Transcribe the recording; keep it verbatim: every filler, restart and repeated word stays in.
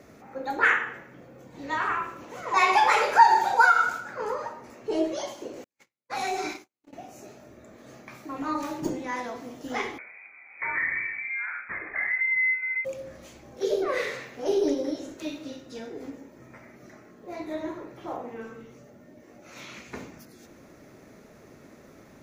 我的爸，那反正把你扣住我，嘿嘿嘿。妈妈，我回家有飞机。咦，嘿嘿，啾啾啾，那真的很痛啊。